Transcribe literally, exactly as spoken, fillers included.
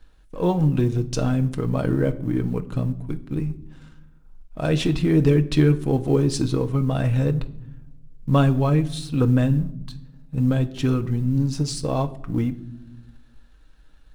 If only the time for my requiem would come quickly. I should hear their tearful voices over my head, my wife's lament, and my children's soft weep.